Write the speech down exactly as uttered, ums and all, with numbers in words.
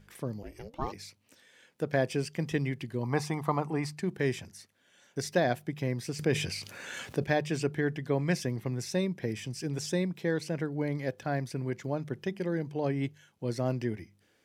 firmly in place. The patches continued to go missing from at least two patients. The staff became suspicious. The patches appeared to go missing from the same patients in the same care center wing at times in which one particular employee was on duty.